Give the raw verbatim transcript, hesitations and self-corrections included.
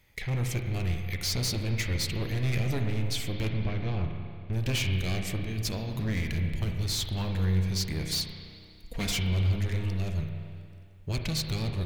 counterfeit money, excessive interest, or any other means forbidden by God. In addition, God forbids all greed and pointless squandering of His gifts. Question one hundred eleven. What does God